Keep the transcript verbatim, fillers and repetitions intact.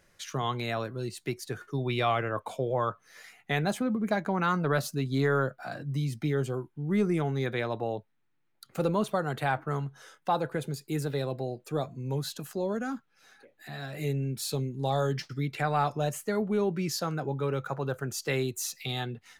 strong ale. It really speaks to who we are at our core. And that's really what we got going on the rest of the year. Uh, these beers are really only available, for the most part, in our tap room. Father Christmas is available throughout most of Florida uh, in some large retail outlets. There will be some that will go to a couple different states, and